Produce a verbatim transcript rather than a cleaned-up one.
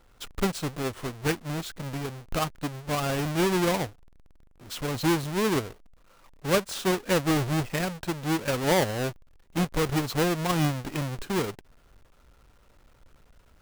This principle for greatness can be adopted by nearly all. This was his rule. Whatsoever he had to do at all, he put his whole mind into it.